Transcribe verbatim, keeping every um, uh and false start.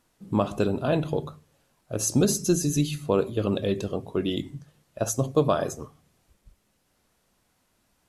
machte den Eindruck, als müsste sie sich vor ihren älteren Kollegen erst noch beweisen.